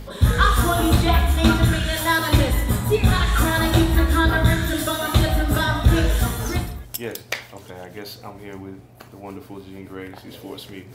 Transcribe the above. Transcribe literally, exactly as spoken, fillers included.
Yes, okay, I guess I'm here with the wonderful Jean Grace. She's forced me